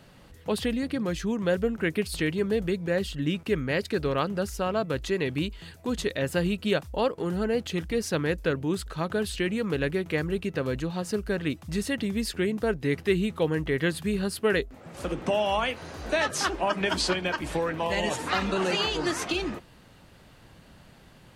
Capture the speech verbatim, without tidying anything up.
Australia के मशहूर Melbourne cricket stadium में बिग बैश लीग के मैच के दौरान दस साला बच्चे ने भी कुछ ऐसा ही किया और उन्होंने छिलके समेत तरबूज खाकर स्टेडियम में लगे कैमरे की तवज्जो हासिल कर ली, जिसे टीवी स्क्रीन पर देखते ही कमेंटेटर्स भी हंस पड़े।